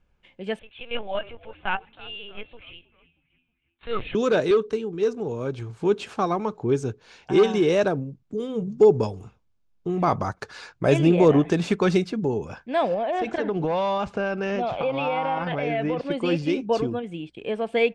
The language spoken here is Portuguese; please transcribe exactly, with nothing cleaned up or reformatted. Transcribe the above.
Eu já senti meu ódio por Sasuke ressurgir. Você jura? Eu tenho o mesmo ódio. Vou te falar uma coisa. Ele Ah, era um bobão, um babaca. Mas no ele era. Boruto ele ficou gente boa. Não, eu Sei que você não gosta, né, de não, ele falar, era. mas É, ele Boruto não ficou existe, Boruto gentil. não existe. Eu só sei